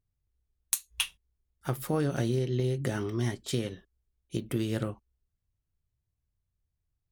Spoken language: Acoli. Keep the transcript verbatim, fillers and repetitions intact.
Apwoyo aye lee gang me acel i diro.